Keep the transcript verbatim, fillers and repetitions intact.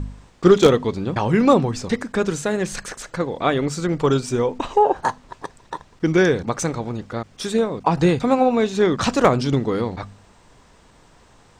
그럴 줄 알았거든요. 야, 얼마나 멋있어. 체크카드로 사인을 싹싹싹 하고, 아, 영수증 버려주세요. 근데 막상 가보니까 주세요. 아, 네, 서명 한 번만 해주세요. 카드를 안 주는 거예요. 아,